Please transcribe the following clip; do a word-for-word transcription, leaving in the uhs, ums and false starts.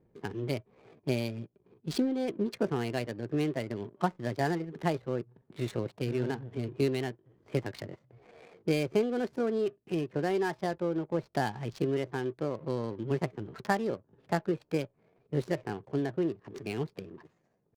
なんで、えー、石牟礼道子さんを描いたドキュメンタリーでも、早稲田ジャーナリズム大賞を受賞しているような、えー、有名な制作者です。で、戦後の思想に、えー、巨大な足跡を残した石牟礼さんと森崎さんの二人を比較して、吉崎さんはこんな風に発言をしています。